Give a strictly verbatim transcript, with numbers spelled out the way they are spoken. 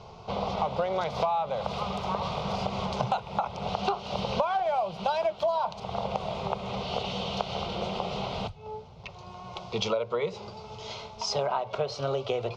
I'll bring my father. Mario, it's nine o'clock. Did you let it breathe? Sir, I personally gave it